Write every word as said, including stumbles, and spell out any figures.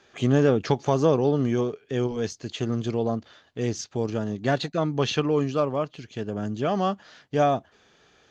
Yine de çok fazla var oğlum. Yo, E O S'te Challenger olan e-sporcu hani gerçekten başarılı oyuncular var Türkiye'de bence ama ya